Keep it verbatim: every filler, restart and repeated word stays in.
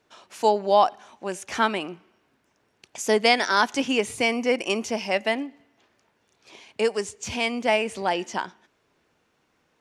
for what was coming. So then after he ascended into heaven, it was ten days later.